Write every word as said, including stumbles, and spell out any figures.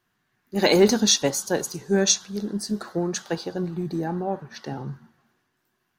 Ihre ältere Schwester ist die Hörspiel- und Synchronsprecherin Lydia Morgenstern.